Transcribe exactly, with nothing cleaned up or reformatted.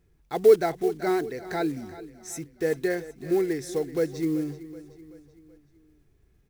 Abodaƒo gã ɖeka li si te ɖe mole sɔgbe dzi ŋu.